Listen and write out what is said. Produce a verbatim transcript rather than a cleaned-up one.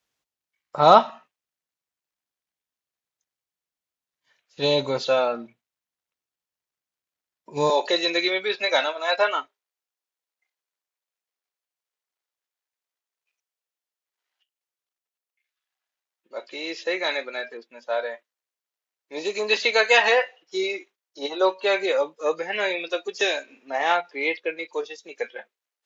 हाँ। श्रेया घोषाल। वो ओके जिंदगी में भी उसने गाना बनाया था ना। बाकी सही गाने बनाए थे उसने सारे। म्यूजिक इंडस्ट्री का क्या है कि ये लोग क्या कि अब अब है ना, ये मतलब कुछ नया क्रिएट करने की कोशिश नहीं कर रहे हैं।